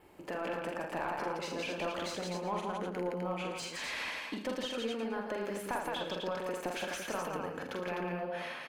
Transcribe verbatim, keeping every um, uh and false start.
teoretyka teatru. Myślę, że te określenia można by było mnożyć. I to też czujemy na tej wystawie, że to był artysta wszechstronny, któremu